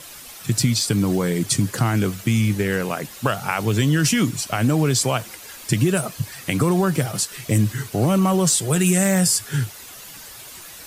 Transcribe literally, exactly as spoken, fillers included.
to teach them the way, to kind of be there like, bruh, I was in your shoes. I know what it's like to get up and go to workouts and run my little sweaty ass